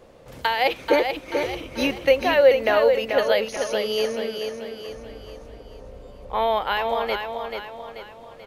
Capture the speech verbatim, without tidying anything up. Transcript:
I, I, you'd think I would know I would because know I've because seen. I've seen. Oh, I wanted. I wanted.